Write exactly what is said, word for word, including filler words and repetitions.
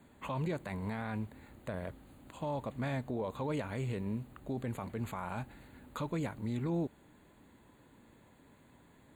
พร้อมที่จะแต่งงานแต่พ่อกับแม่กูเขาก็อยากให้เห็นกูเป็นฝั่งเป็นฝาเขาก็อยากมีลูก